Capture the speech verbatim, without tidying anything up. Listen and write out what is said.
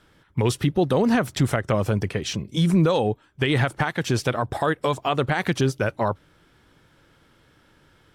Most people don't have two-factor authentication, even though they have packages that are part of other packages that are